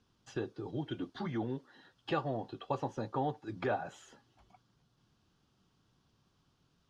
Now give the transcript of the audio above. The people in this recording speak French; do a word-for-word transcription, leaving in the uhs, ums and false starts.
sept route de Pouillon, quarante, trois cent cinquante Gaas